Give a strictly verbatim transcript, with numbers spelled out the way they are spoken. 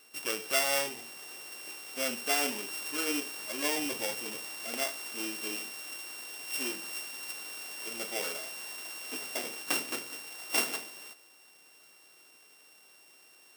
goes down, then downwards through along the bottom and up to the tube in the boiler.